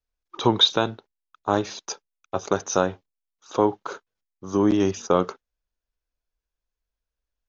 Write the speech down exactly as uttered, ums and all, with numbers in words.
Twngsten, aifft, athletau, ffowc, ddwyieithog.